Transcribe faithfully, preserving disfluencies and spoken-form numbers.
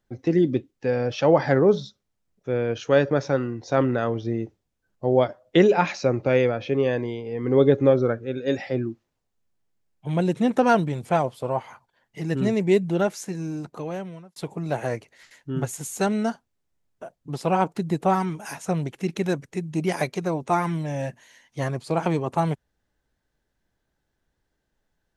قلت لي بتشوح الرز في شوية مثلا سمنة أو زيت. هو إيه الأحسن طيب؟ عشان يعني من وجهة نظرك إيه إيه الحلو؟ هما الاتنين طبعا بينفعوا بصراحة. مم. الاتنين بيدوا نفس القوام ونفس كل حاجة. مم. بس السمنة بصراحة بتدي طعم أحسن بكتير كده، بتدي ريحة كده وطعم، آه، يعني بصراحة بيبقى طعم